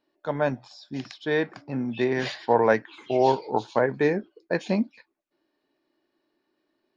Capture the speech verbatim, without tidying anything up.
comments. We stayed in there for like four or five days, I think.